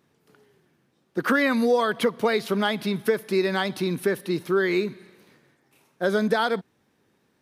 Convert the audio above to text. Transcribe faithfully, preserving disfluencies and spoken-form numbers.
The Korean War took place from nineteen fifty to nineteen fifty-three, as undoubtedly